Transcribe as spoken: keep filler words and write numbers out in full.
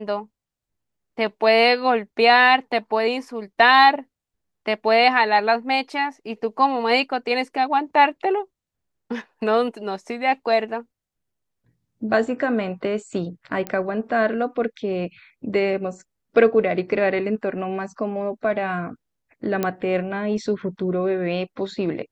Te puede golpear, te puede insultar, te puede jalar las mechas y tú como médico tienes que aguantártelo. No, no estoy de acuerdo. Básicamente sí, hay que aguantarlo porque debemos procurar y crear el entorno más cómodo para la materna y su futuro bebé posible.